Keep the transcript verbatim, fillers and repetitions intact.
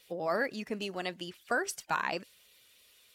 Or you can be one of the first five